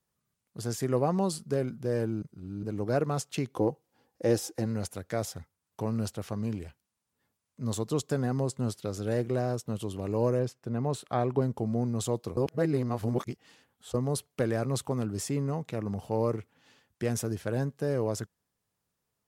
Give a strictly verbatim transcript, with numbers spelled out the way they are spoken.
O sea, si lo vamos del, del, del lugar más chico, es en nuestra casa, con nuestra familia. Nosotros tenemos nuestras reglas, nuestros valores, tenemos algo en común nosotros. Somos pelearnos con el vecino que a lo mejor piensa diferente o hace